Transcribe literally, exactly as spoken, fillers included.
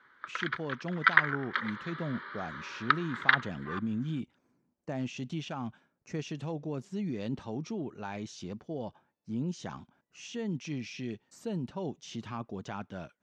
识破中国大陆以推动软实力发展为名义，但实际上却是透过资源投注来胁迫、影响，甚至是渗透其他国家的